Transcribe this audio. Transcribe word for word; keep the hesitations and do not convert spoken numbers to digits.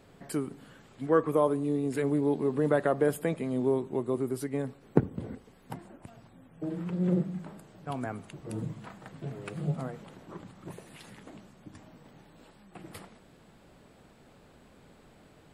to work with all the unions, and we will we'll bring back our best thinking, and we'll we'll go through this again. No, ma'am. All right.